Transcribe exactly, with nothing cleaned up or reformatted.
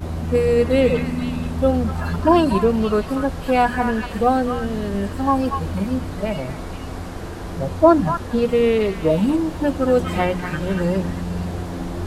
그를 좀 과거의 이름으로 생각해야 하는 그런 상황이 되긴 했는데 몇 번 앞길을 연인색으로 잘 다루는